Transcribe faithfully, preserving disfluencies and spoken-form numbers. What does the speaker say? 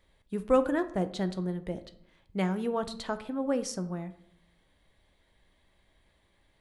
You've broken up that gentleman a bit. Now you want to tuck him away somewhere.